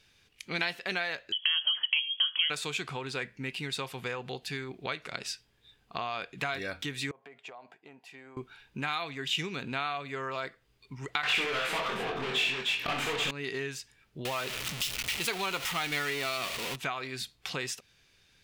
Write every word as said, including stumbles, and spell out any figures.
And I and I a social code is like making yourself available to white guys. Uh, that yeah. gives you a big jump into now you're human. Now you're like actually like fuckable, which which unfortunately is what it's like one of the primary uh, values placed